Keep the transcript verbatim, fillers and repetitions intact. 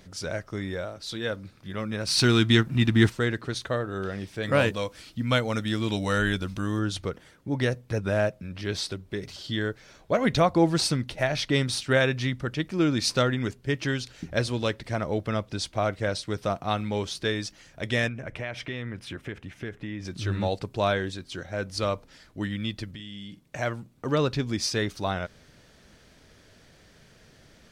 Exactly, yeah. So, yeah, you don't necessarily be, need to be afraid of Chris Carter or anything, right. Although you might want to be a little wary of the Brewers, but we'll get to that in just a bit here. Why don't we talk over some cash game strategy, particularly starting with pitchers, as we'll like to kind of open up this podcast with uh, on most days. Again, a cash game, it's your fifty-fifties, it's your mm-hmm. multipliers, it's your heads up, where you need to be have a relatively safe lineup.